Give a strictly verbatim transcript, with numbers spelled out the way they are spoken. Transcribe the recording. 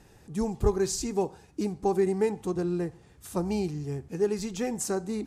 di un progressivo impoverimento delle famiglie e dell'esigenza di